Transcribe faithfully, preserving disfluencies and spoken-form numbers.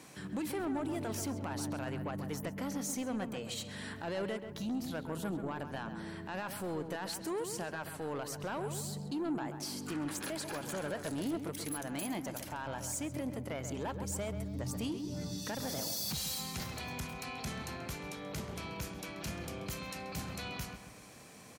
Vull fer memòria del seu pas per Ràdio quatre, des de casa seva mateix, a veure quins records en guarda. Agafo trastos, agafo les claus i me'n vaig. Tinc uns tres quarts d'hora de camí, aproximadament. Haig d'agafar la C trenta-tres i l'A P set, destí Cardedeu.